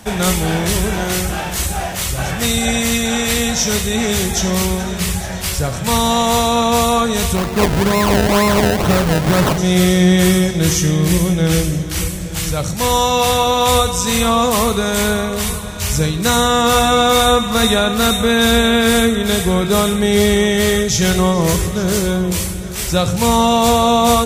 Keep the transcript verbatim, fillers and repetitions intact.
نمونه زخمی شدی چون زخمای تو کبران زخمی نشونه زخمات زیاده زینب وگرنه بین گدال می شناخته زخمات